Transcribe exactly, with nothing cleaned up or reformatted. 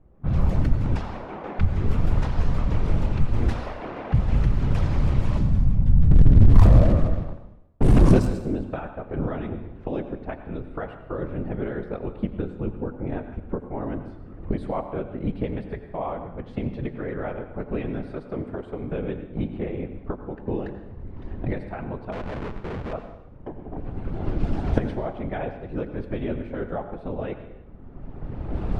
The system is back up and running, fully protected with fresh corrosion inhibitors that will keep this loop working at peak performance. We swapped out the E K Mystic Fog, which seemed to degrade rather quickly in this system, for some Vivid E K Purple Cooling. I guess time will tell if it goes up. Thanks for watching, guys. If you like this video, be sure to drop us a like.